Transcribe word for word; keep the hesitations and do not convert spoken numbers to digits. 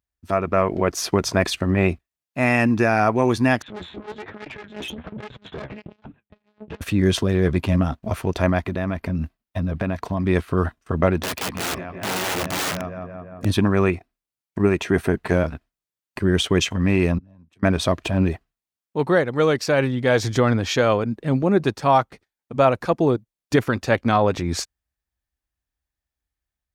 thought about what's what's next for me. And uh, what was next was a career transition from business to academia. A few years later, I became a, a full-time academic, and, and I've been at Columbia for, for about a decade now. Yeah, yeah, yeah, yeah. It's been a really, really terrific uh, career switch for me and, and tremendous opportunity. Well, great. I'm really excited you guys are joining the show, and, and wanted to talk about a couple of different technologies.